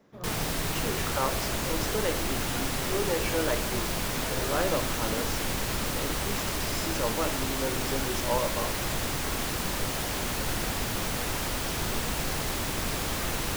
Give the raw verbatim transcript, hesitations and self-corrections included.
Huge crowds, constant activity, no natural lighting, and a riot of colours, and this thesis of what minimalism is all about.